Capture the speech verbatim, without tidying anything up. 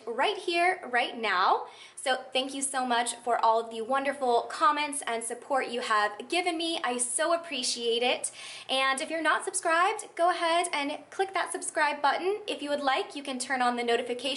right here, right now. So thank you so much for all of the wonderful comments and support you have given me. I so appreciate it. And if you're not subscribed, go ahead and click that subscribe button. If you would like, you can turn on the notifications